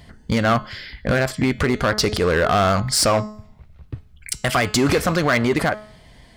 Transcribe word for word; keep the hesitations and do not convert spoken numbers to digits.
You know, it would have to be pretty particular. Uh, so if I do get something where I need to cut